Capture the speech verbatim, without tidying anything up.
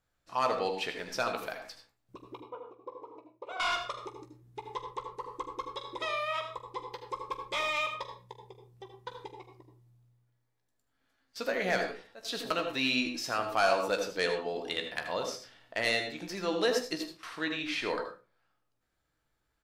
Audible chicken sound effect. So there you have it. That's just one of the sound files that's available in Alice, and you can see the list is pretty short.